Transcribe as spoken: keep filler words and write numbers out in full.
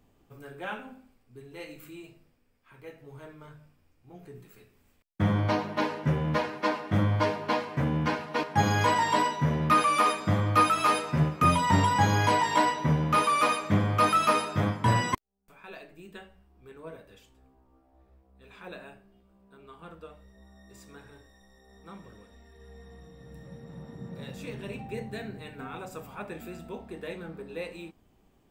بنرجع له بنلاقي فيه حاجات مهمة ممكن تفيد. في حلقة جديدة من ورق دشت. الحلقة النهاردة اسمها نمبر وان. شيء غريب جدا ان على صفحات الفيسبوك دايما بنلاقي